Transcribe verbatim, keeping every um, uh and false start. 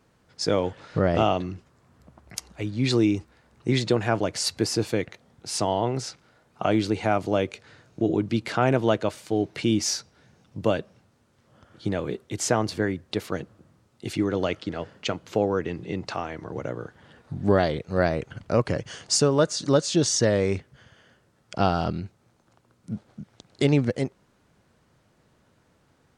So right. um, I usually I usually don't have like specific songs. I usually have like what would be kind of like a full piece, but you know, it, it sounds very different if you were to like, you know, jump forward in, in time or whatever. Right, right. Okay. So let's let's just say um any in,